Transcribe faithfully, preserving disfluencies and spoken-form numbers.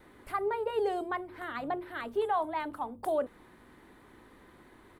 ฉันไม่ได้ลืมมันหายมันหายที่โรงแรมของคุณ